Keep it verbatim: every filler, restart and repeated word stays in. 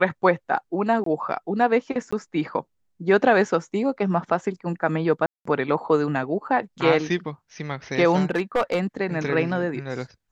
Respuesta, una aguja. Una vez Jesús dijo, y otra vez os digo que es más fácil que un camello pase por el ojo de una aguja que, Ah, el, sí, pues, sí me sé que un esa. rico entre en el Entre reino de el, en el- Dios.